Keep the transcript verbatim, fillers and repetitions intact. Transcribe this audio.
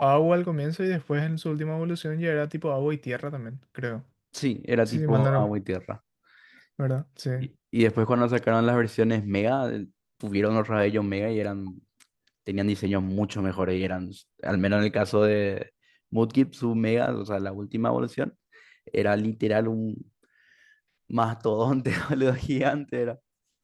agua al comienzo y después en su última evolución ya era tipo agua y tierra también, creo. Sí, era Sí, sí, tipo agua mandaron, y tierra. ¿verdad? Sí. Y, y después cuando sacaron las versiones Mega, eh, tuvieron los rayos Mega y eran, tenían diseños mucho mejores y eran, al menos en el caso de Mudkip, su Mega, o sea, la última evolución, era literal un mastodonte, boludo, gigante era.